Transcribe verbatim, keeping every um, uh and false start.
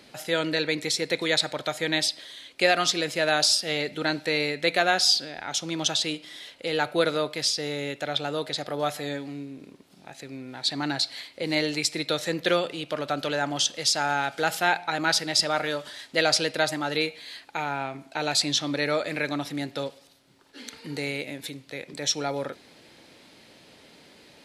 del veintisiete, cuyas aportaciones quedaron silenciadas eh, durante décadas. Eh, asumimos así el acuerdo que se trasladó, que se aprobó hace, un, hace unas semanas en el Distrito Centro y, por lo tanto, le damos esa plaza, además en ese barrio de las Letras de Madrid, a, a la Sin Sombrero en reconocimiento de, en fin, de, de su labor.